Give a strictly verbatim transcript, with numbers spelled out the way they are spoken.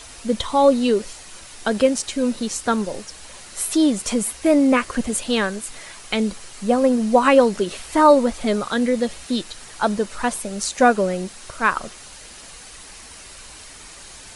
The tall youth, against whom he stumbled, seized his thin neck with his hands, and, yelling wildly, fell with him under the feet of the pressing, struggling crowd.